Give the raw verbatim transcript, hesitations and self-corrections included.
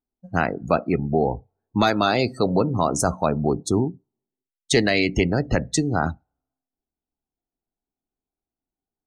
hại và yểm bùa, mãi mãi không muốn họ ra khỏi bùa chú. Chuyện này thì nói thật chứ hả?